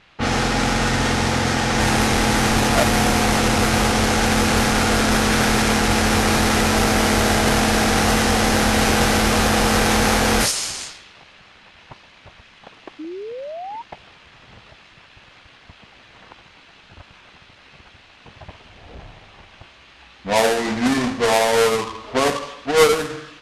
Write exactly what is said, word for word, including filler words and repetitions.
Now we use our prep spray.